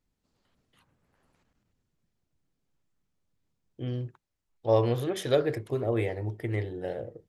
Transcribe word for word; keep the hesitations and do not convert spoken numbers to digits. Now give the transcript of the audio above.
مم. هو ما اظنش درجة الكون قوي يعني، ممكن